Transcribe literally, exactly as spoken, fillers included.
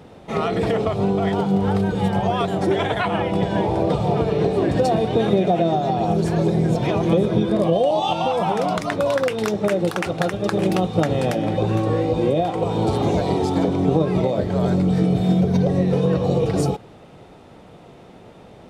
일 점からレイキーからおーっとヘイゴールで最後ちょっと初めて見ましたね。いやすごいすごい。